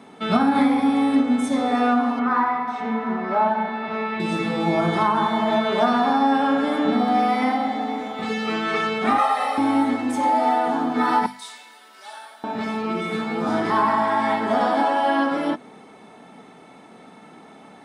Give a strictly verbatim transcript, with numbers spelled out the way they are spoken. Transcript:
Gonna end tell my true love, he's the one I love in bed. Gonna end tell my true love, he's the one I